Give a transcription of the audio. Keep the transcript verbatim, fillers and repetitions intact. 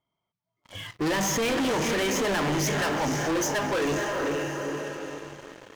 La serie ofrece la música compuesta por el